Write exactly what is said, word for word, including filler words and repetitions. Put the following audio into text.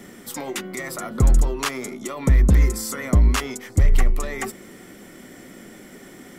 Smoke gas, I don't pull in. Yo, man, bitch say I'm mean, making plays.